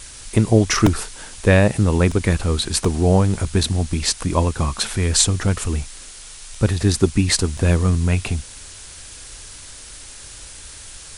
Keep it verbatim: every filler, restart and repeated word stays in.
In all truth, there in the labor ghettos is the roaring, abysmal beast the oligarchs fear so dreadfully, but it is the beast of their own making.